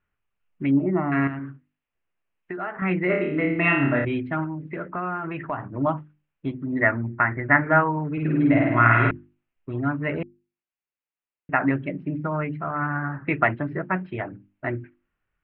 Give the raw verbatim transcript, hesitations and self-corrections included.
Mình nghĩ là sữa hay dễ bị lên men bởi vì trong sữa có vi khuẩn đúng không? Thì để một khoảng thời gian lâu, ví dụ như để ngoài ấy, thì nó dễ tạo điều kiện sinh sôi cho vi khuẩn trong sữa phát triển. Và